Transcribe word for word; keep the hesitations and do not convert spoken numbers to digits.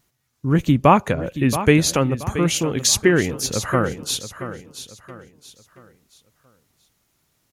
Ricky Baka Ricky is Baka based on the personal experience of Hearns.